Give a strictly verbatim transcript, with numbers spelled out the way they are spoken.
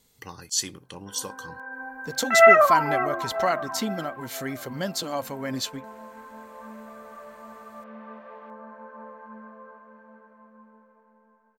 Apply. See mcdonalds dot com. The TalkSport Fan Network is proudly teaming up with Free for Mental Health Awareness Week.